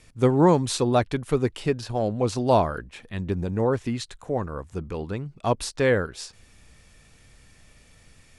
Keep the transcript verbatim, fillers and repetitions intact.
The room selected for the kids' home was large and in the northeast corner of the building, upstairs.